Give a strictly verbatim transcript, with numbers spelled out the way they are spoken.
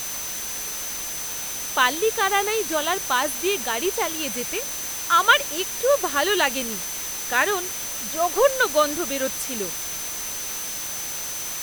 পাল্লিকারানাই জলার পাশ দিয়ে গাড়ি চালিয়ে যেতে আমার একটুও ভালো লাগেনি কারণ জঘন্য গন্ধ বেরচ্ছিল।